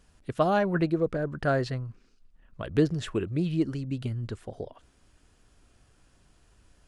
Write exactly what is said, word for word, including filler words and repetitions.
If I were to give up advertising, my business would immediately begin to fall off.